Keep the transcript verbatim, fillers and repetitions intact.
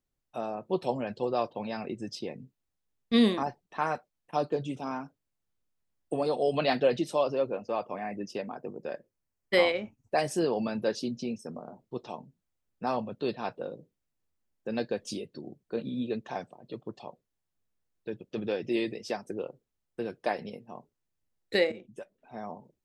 呃不同人偷到同样的一支签，嗯，他他他会根据他，我们有我们两个人去抽的时候，有可能抽到同样一支签嘛，对不对？对。哦、但是我们的心境什么不同，然后我们对他的的那个解读跟意义跟看法就不同，对对不对？这有点像这个这个概念哈、哦。对。还有